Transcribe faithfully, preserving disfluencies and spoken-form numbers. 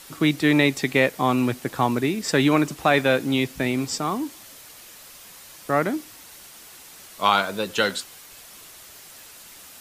We do need to get on with the comedy. So you wanted to play the new theme song, Broden? Oh, that joke's...